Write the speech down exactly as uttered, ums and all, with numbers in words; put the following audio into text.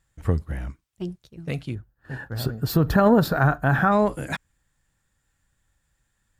program. Thank you. Thank you. Thank you for having so, us. So tell us uh, how